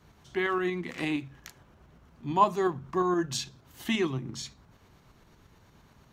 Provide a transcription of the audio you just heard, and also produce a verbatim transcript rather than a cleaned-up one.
bearing a mother bird's feelings.